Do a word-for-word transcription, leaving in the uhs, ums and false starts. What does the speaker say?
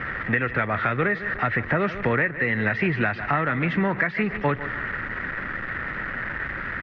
de los trabajadores afectados por ERTE en las islas. Ahora mismo casi